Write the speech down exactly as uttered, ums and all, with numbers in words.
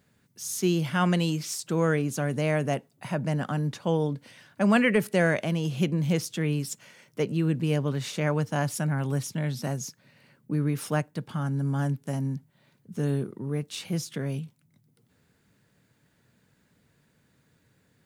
see how many stories are there that have been untold. I wondered if there are any hidden histories that you would be able to share with us and our listeners as we reflect upon the month and the rich history.